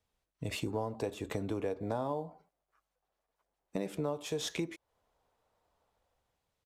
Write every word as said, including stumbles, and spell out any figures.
If you want that, you can do that now. And if not, just keep